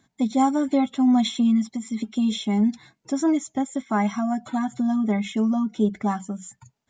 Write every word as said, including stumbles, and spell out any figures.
The Java Virtual Machine specification doesn't specify how a class loader should locate classes.